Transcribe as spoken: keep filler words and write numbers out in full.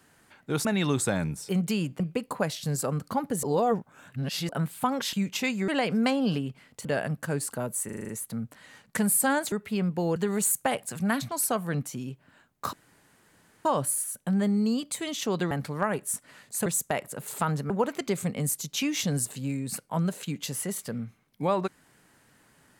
There's many loose ends. Indeed, the big questions on the composite law and function future relate mainly to the and Coast Guard system. Concerns the European board the respect of national sovereignty, costs, and the need to ensure the rental rights. So respect of fundamental. What are the different institutions' views on the future system? Well, the